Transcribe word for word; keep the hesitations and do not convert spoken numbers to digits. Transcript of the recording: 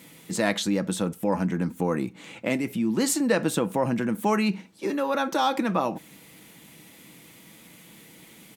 It's actually episode four hundred forty. And if you listened to episode four hundred forty, you know what I'm talking about.